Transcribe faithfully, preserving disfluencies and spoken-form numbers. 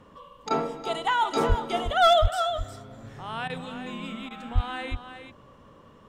Get it out, get it out. I will need my